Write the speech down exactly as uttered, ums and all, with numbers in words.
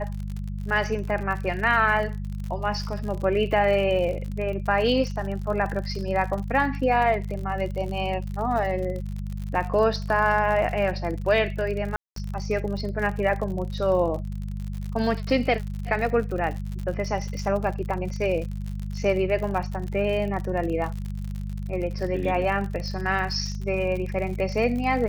más internacional o más cosmopolita de, del país, también por la proximidad con Francia, el tema de tener, ¿no?, el, la costa, eh, o sea, el puerto y demás, ha sido como siempre una ciudad con mucho, con mucho intercambio cultural. Entonces es, es algo que aquí también se, se vive con bastante naturalidad. El hecho de sí. que hayan personas de diferentes etnias, de